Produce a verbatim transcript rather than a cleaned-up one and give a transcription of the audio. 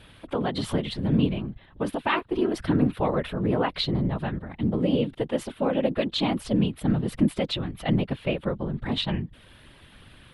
the legislature to the meeting was the fact that he was coming forward for re-election in November and believed that this afforded a good chance to meet some of his constituents and make a favorable impression.